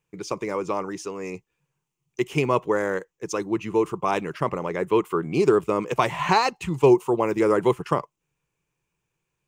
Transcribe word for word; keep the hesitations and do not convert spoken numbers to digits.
to something I was on recently, it came up where it's like, would you vote for Biden or Trump? And I'm like, I'd vote for neither of them. If I had to vote for one or the other, I'd vote for Trump.